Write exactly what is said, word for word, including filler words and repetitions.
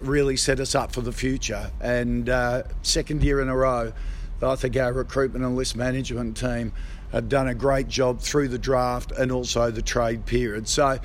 really set us up for the future. And uh, second year in a row, I think our recruitment and list management team have done a great job through the draft and also the trade period. So